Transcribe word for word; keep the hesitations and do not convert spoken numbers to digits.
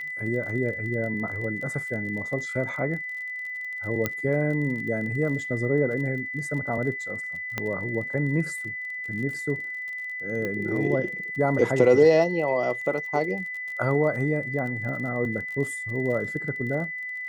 هي هي هي ما هو للأسف يعني ما وصلش فيها لحاجة. هو كان يعني هي مش نظرية لأن هي لسه ما اتعملتش أصلا. هو هو كان نفسه كان نفسه آه، إن هو يعمل حاجة افتراضية كده. يعني، هو افترض حاجة. هو هي يعني ه- أنا هقول لك، بص هو الفكرة كلها